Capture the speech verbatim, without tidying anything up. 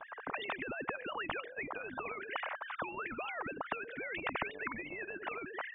I definitely just think the sort of school environment, so it's very interesting to hear this sort of